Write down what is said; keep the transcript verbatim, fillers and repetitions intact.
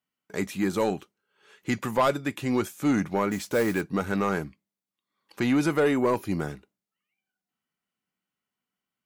eighty years old. He had provided the king with food while he stayed at Mahanaim, for he was a very wealthy man.